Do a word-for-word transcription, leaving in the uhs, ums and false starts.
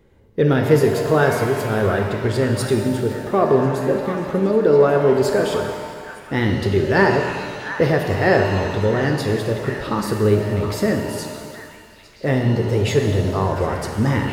In my physics classes, I like to present students with problems that can promote a lively discussion. And to do that, they have to have multiple answers that could possibly make sense. And they shouldn't involve lots of math.